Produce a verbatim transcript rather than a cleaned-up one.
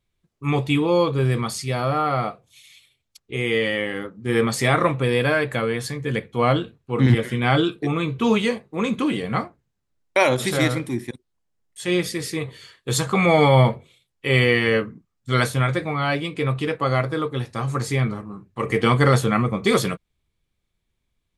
motivo de demasiada, eh, de demasiada rompedera de cabeza intelectual, porque al Ujú. final uno intuye, uno intuye, ¿no? Claro, O sí, sí, es sea, intuición. sí, sí, sí. Eso es como eh, relacionarte con alguien que no quiere pagarte lo que le estás ofreciendo, ¿no? Porque tengo que relacionarme contigo, sino